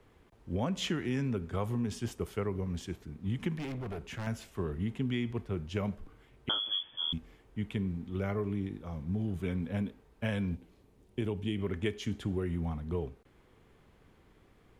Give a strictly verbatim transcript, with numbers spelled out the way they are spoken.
Once you're in the government system, the federal government system, you can be able to transfer. You can be able to jump. You can laterally uh, move, and, and, and it'll be able to get you to where you want to go.